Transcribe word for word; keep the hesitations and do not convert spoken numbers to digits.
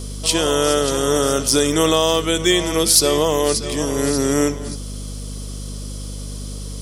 کرد، زین العابدین رو سوار کرد.